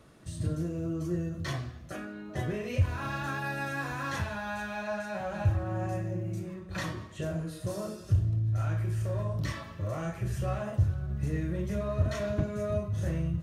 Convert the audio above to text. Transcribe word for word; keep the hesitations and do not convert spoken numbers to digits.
Just a little bit more. Baby, I apologize for I could fall or I could fly here in your aeroplane.